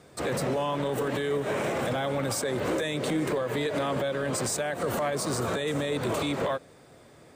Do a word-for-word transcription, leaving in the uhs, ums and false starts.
It's long overdue, and I want to say thank you to our Vietnam veterans, the sacrifices that they made to keep our